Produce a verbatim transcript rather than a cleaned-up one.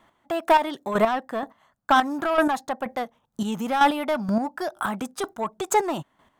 ക്കാരിൽ ഒരാൾക്ക് കൺട്രോൾ നഷ്ടപ്പെട്ട് എതിരാളിയുടെ മൂക്ക് അടിച്ചു പൊട്ടിച്ചെന്നേ.